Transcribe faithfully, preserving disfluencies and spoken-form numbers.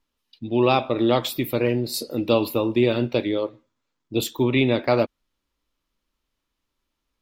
Volà per llocs diferents dels del dia anterior, descobrint a cada